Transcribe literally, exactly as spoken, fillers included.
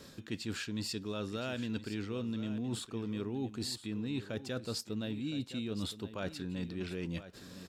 выкатившимися глазами, напряженными мускулами рук и спины хотят остановить ее наступательное движение.